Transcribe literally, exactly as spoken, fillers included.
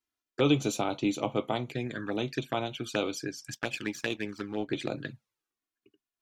Building societies offer banking and related financial services, especially savings and mortgage lending.